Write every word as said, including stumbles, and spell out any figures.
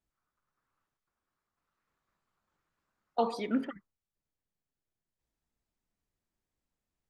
Auf jeden Fall.